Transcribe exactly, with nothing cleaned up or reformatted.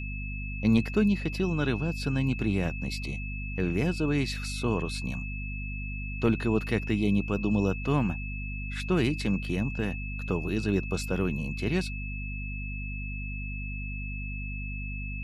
Никто не хотел нарываться на неприятности, ввязываясь в ссору с ним. Только вот как-то я не подумал о том, что этим кем-то, кто вызовет посторонний интерес,